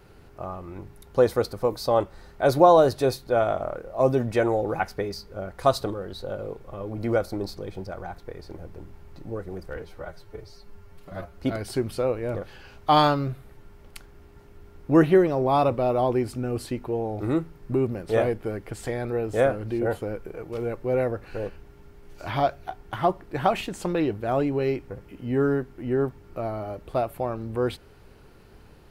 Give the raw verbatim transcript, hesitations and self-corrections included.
um, place for us to focus on, as well as just uh, other general Rackspace uh, customers. Uh, uh, we do have some installations at Rackspace and have been working with various Rackspace uh, people. I assume so, yeah. yeah. Um, we're hearing a lot about all these NoSQL mm-hmm. movements, yeah. right? The Cassandras, yeah, the Dukes, sure. uh, whatever. Right. How how how should somebody evaluate right. your your uh, platform versus